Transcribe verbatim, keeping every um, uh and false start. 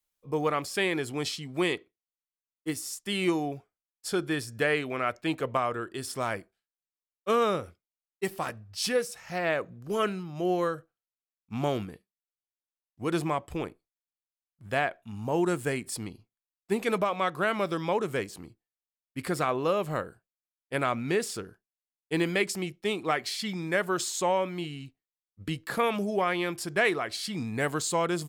But what I'm saying is when she went, it's still to this day when I think about her, it's like, uh, if I just had one more moment. What is my point? That motivates me. Thinking about my grandmother motivates me because I love her and I miss her. And it makes me think like she never saw me become who I am today. Like she never saw this